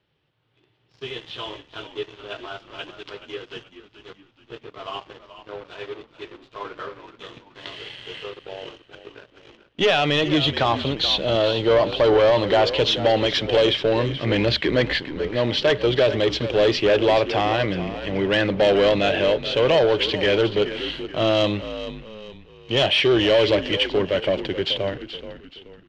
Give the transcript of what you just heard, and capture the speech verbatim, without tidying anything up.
seeing Sean kind of get into that last night, does it make you, that you think about offense, knowing that, hey, we need to get him started early on the game, to throw the ball and that? Yeah, I mean, it gives you confidence. Uh, you go out and play well, and the guys catch the ball and make some plays for him. I mean, let's get, make, make no mistake, those guys made some plays. He had a lot of time, and, and we ran the ball well, and that helped. So it all works together. But, um, yeah, sure, you always like to get your quarterback off to a good start.